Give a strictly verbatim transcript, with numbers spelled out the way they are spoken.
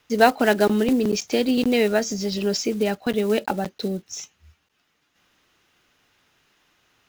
bakoraga muri Minisiteri y'Intebe bazize Jenoside yakorewe Abatutsi